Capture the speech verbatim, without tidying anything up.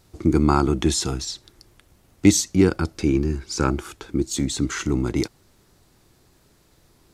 Gemahl Odysseus, bis ihr Athene sanft mit süßem Schlummer die